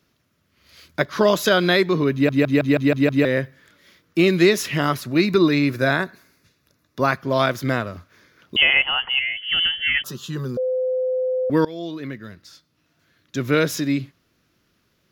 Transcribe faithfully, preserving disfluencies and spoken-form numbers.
across our neighborhood, yeah, yeah, yeah, yeah, yeah, yeah. In this house, we believe that Black Lives Matter. It's a human. We're all immigrants. Diversity